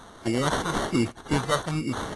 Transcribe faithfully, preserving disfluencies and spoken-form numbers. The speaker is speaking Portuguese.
Eu acho que se tivessem